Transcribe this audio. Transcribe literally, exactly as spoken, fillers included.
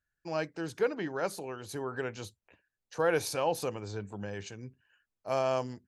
like there's going to be wrestlers who are going to just try to sell some of this information. Um,